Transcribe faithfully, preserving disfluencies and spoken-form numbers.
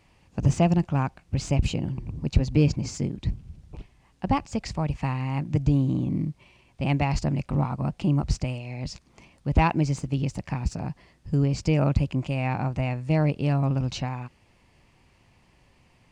for the seven o'clock reception, which was business suit. About six forty-five, the dean, the ambassador of Nicaragua, came upstairs without Missus Sevilla Sacasa, who is still taking care of their very ill little child.